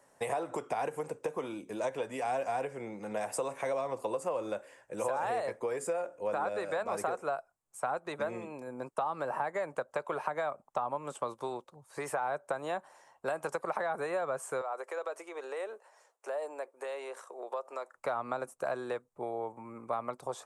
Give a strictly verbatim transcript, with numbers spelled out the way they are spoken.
يعني هل كنت عارف وانت بتاكل الاكله دي، عار- عارف ان ان هيحصل لك حاجه بعد ما تخلصها، ولا اللي هو هي كانت ساعات كويسه ساعات ولا بيبان بعد وساعات كده؟ لا. ساعات امم. بيبان من طعم الحاجة انت بتاكل حاجة طعمها مش مظبوط، وفي ساعات تانية لا، انت بتاكل حاجة عادية، بس بعد كده بقى تيجي بالليل تلاقي انك دايخ وبطنك عمالة تتقلب وعمال تخش